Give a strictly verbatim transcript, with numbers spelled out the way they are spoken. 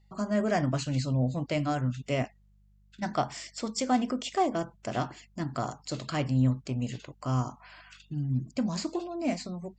わかんないぐらいの場所にその本店があるので、なんか、そっち側に行く機会があったら、なんか、ちょっと帰りに寄ってみるとか、うん。でも、あそこのね、その北